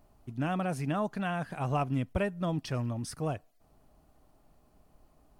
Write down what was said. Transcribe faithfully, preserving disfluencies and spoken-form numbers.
námrazy na oknách a hlavne prednom čelnom skle.